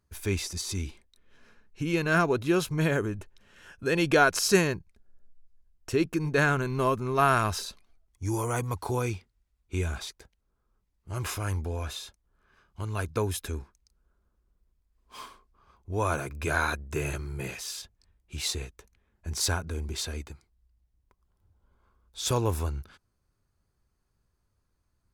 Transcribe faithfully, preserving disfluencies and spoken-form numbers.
Face the sea. He and I were just married. Then he got sent. Taken down in northern Laos. You all right, McCoy? He asked. I'm fine, boss. Unlike those two. What a goddamn mess, he said, and sat down beside him. Sullivan